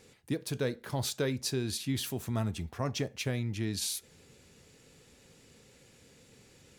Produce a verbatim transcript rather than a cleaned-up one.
The up-to-date cost data is useful for managing project changes.